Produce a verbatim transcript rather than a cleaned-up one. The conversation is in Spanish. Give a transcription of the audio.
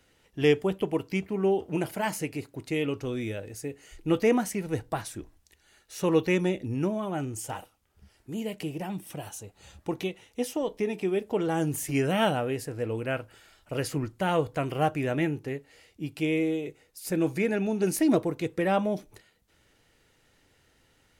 le he puesto por título una frase que escuché el otro día. Dice, no temas ir despacio, solo teme no avanzar. Mira qué gran frase, porque eso tiene que ver con la ansiedad a veces de lograr resultados tan rápidamente y que se nos viene el mundo encima porque esperamos